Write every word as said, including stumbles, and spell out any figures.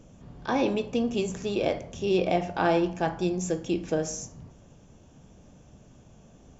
I Am meeting Kinsley At K F I Karting Circuit First